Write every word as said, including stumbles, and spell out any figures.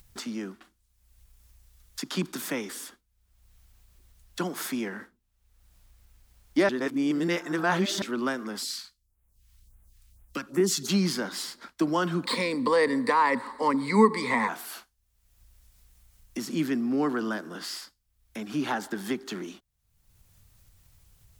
to you to keep the faith. Don't fear. Yeah, it's relentless. But this Jesus, the one who came, bled, and died on your behalf, is even more relentless, and he has the victory.